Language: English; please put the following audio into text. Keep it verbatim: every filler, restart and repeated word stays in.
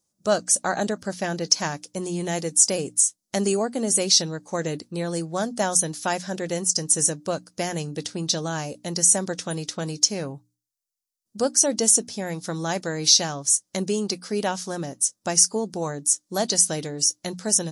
books are under profound attack in the United States, and the organization recorded nearly one thousand five hundred instances of book banning between July and December twenty twenty-two. Books are disappearing from library shelves and being decreed off limits by school boards, legislators, and prison